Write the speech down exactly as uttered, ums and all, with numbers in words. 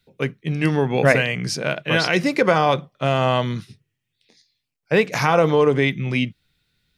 like innumerable right. things. Uh, and I think about, um, I think how to motivate and lead